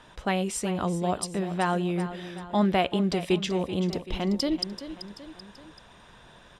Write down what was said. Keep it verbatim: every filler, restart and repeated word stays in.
placing a lot of value on their individual independent